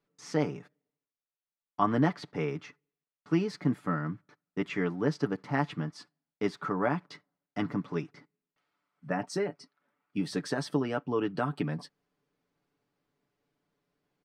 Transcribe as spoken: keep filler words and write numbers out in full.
Save. On the next page, please confirm that your list of attachments is correct and complete. That's it. You've successfully uploaded documents